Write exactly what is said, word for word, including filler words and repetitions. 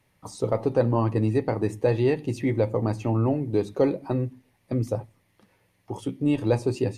sera totalement organisé par des stagiaires qui suivent la formation longue de Skol an Emsa pour soutenir l'association.